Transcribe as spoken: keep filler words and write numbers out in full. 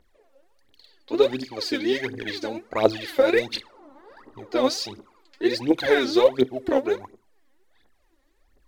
Toda vida que você liga, eles dão um prazo diferente. Então, assim, eles nunca resolvem o problema.